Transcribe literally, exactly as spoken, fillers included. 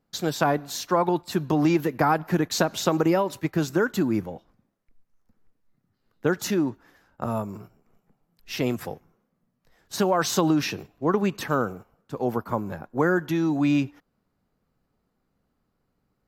I'd struggle to believe that God could accept somebody else because they're too evil. They're too um, shameful. So our solution, where do we turn to overcome that? Where do we